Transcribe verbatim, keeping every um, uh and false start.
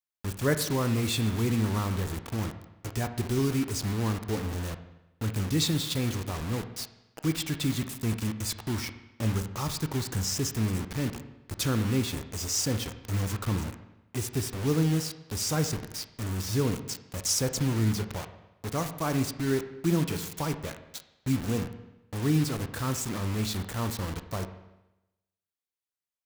With threats to our nation waiting around every corner, adaptability is more important than ever. When conditions change without notice, quick strategic thinking is crucial, and with obstacles consistently impending, determination is essential in overcoming them. It's this willingness, decisiveness, and resilience that sets Marines apart. With our fighting spirit, we don't just fight battles, we win. Marines are the constant our nation counts on to fight